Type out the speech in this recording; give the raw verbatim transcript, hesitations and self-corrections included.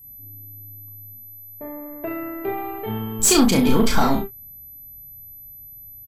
就诊流程：